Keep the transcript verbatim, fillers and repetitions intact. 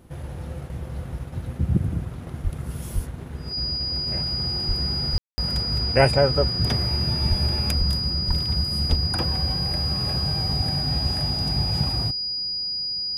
Gas light tutup.